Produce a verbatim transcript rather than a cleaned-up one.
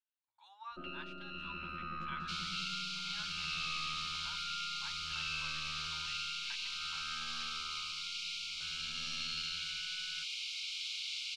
Goa national geographic travel में दुनिया के दस पाइपलाइन वाले देशों में छठे स्थान पर है।